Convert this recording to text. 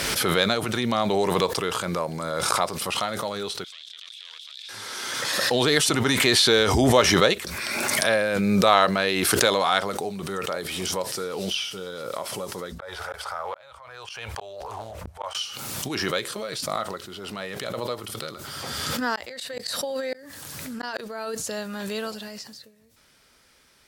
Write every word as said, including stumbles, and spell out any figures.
verwennen. Over drie maanden horen we dat terug en dan uh, gaat het waarschijnlijk al een heel stuk. Onze eerste rubriek is uh, Hoe was je week? En daarmee vertellen we eigenlijk om de beurt eventjes wat uh, ons uh, afgelopen week bezig heeft gehouden. En gewoon heel simpel, hoe, was, hoe is je week geweest eigenlijk? Dus Esmee, heb jij daar wat over te vertellen? Nou, eerste week school weer. Nou, überhaupt uh, mijn wereldreis natuurlijk.